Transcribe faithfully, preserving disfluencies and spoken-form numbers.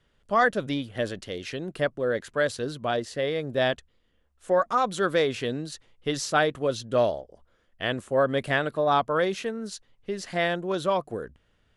Part of the hesitation Kepler expresses by saying that, for observations, his sight was dull, and for mechanical operations, his hand was awkward.